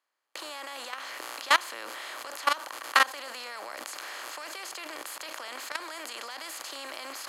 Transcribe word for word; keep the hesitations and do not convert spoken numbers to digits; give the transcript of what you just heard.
Kiana Yafu with Top Athlete of the Year awards. Fourth-year student Sticklin from Lindsay led his team in